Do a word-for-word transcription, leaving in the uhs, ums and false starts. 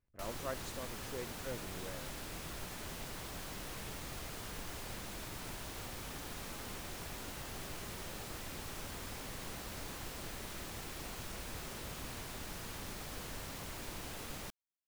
But I'll try to start a trade everywhere.